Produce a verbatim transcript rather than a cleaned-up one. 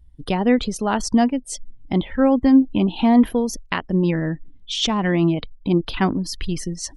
He gathered his last nuggets and hurled them in handfuls at the mirror, shattering it in countless pieces.